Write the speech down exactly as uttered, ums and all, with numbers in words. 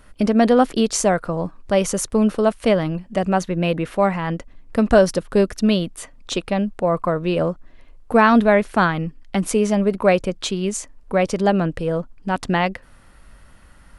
In the middle of each circle, place a spoonful of filling that must be made beforehand, composed of cooked meat, chicken, pork or veal, ground very fine, and seasoned with grated cheese, grated lemon peel, nutmeg,